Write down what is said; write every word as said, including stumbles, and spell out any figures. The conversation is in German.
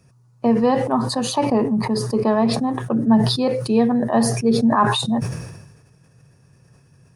Er wird noch zur Shackleton-Küste gerechnet und markiert deren östlichen Abschnitt.